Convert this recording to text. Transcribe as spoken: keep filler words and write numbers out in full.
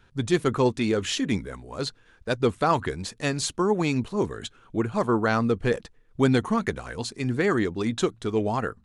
The difficulty of shooting them was that the falcons and spur-wing plovers would hover round the pit, when the crocodiles invariably took to the water.